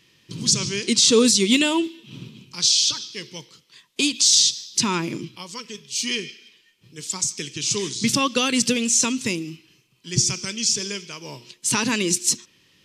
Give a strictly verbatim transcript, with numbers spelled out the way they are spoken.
Vous savez, it shows you, you know, à chaque époque, each time, avant que Dieu ne fasse quelque chose, before God is doing something, les satanistes s'élèvent d'abord. Satanists